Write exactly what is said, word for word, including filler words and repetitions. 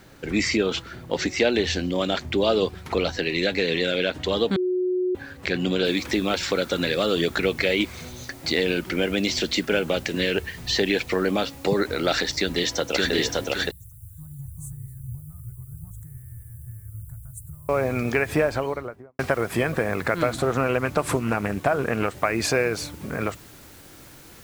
servicios oficiales no han actuado con la celeridad que deberían haber actuado, que el número de víctimas fuera tan elevado. Yo creo que ahí el primer ministro Tsipras va a tener serios problemas por la gestión de esta tragedia. De esta tragedia. En Grecia es algo relativamente reciente. El catastro mm. es un elemento fundamental en los países, en los